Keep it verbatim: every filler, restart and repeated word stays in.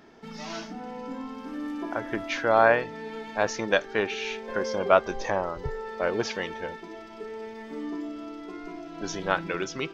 I could try asking that fish person about the town by whispering to him. Does he not notice me?